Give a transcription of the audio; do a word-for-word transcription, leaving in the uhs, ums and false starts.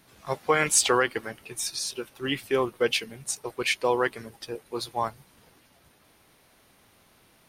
Uppland's regiment consisted of three field regiments, of which Dalregementet was one.